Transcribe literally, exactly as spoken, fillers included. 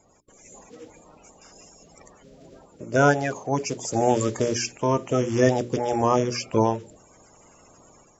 Да, не хочет с музыкой, что-то я не понимаю, что.